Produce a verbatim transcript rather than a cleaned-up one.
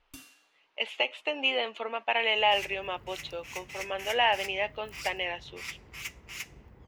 Está extendida en forma paralela al río Mapocho, conformando la avenida Costanera Sur.